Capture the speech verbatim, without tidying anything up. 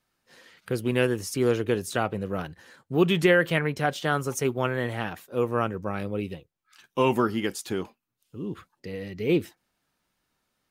because we know that the Steelers are good at stopping the run. We'll do Derrick Henry touchdowns. Let's say one and a half. Over, under, Brian. What do you think? Over, he gets two. Ooh, D- Dave.